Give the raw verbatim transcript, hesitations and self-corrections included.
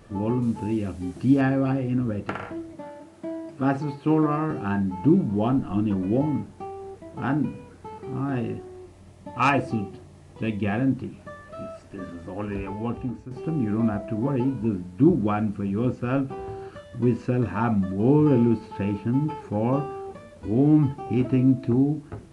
voluntary of D I Y Innovative. Classes solar and do one on your own, and I I should take guarantee. If this is already a working system, you don't have to worry. Just do one for yourself. We shall have more illustrations for home heating too.